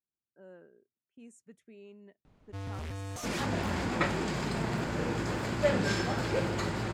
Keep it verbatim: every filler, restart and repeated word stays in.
uh, piece between the chunks.